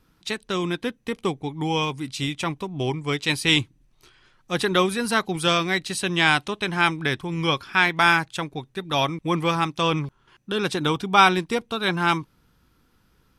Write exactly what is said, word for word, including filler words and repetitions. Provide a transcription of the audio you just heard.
Manchester United tiếp tục cuộc đua vị trí trong top bốn với Chelsea. Ở trận đấu diễn ra cùng giờ ngay trên sân nhà, Tottenham để thua ngược hai ba trong cuộc tiếp đón Wolverhampton. Đây là trận đấu thứ ba liên tiếp Tottenham